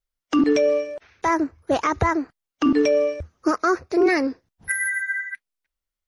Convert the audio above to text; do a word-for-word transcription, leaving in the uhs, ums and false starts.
Bang, W A bang. Oh, oh, tenan.